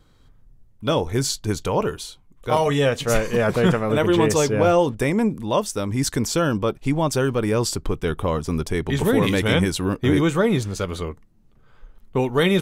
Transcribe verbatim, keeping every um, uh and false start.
No, his his daughters. Got oh, yeah, that's right. Yeah, I thought you were talking about And everyone's Jace, like, yeah. well, Daemon loves them. He's concerned, but he wants everybody else to put their cards on the table He's before Rhaenys, making man. his... He, he was Rhaenys in this episode. Well, Rhaenys